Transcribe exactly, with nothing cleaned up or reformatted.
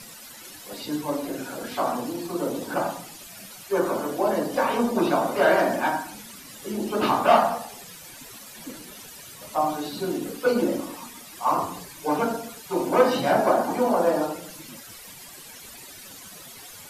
我心说这可是上市公司的女了，这可是国内家喻户晓的电影演员，哎呦，就躺这儿。我当时心里就悲凉啊！啊，我说有多少钱管不用了这个？